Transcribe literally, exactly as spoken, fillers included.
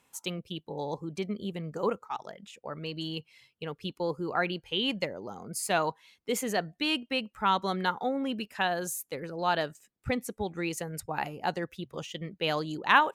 people who didn't even go to college, or maybe, you know, people who already paid their loans. So this is a big, big problem, not only because there's a lot of principled reasons why other people shouldn't bail you out,